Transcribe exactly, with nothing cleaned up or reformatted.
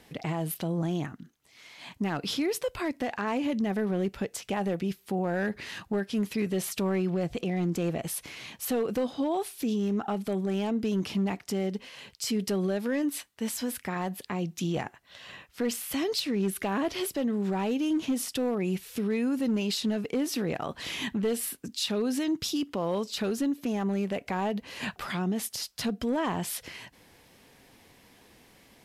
as the lamb. Now, here's the part that I had never really put together before working through this story with Aaron Davis. So the whole theme of the lamb being connected to deliverance, this was God's idea. For centuries, God has been writing his story through the nation of Israel, this chosen people, chosen family that God promised to bless.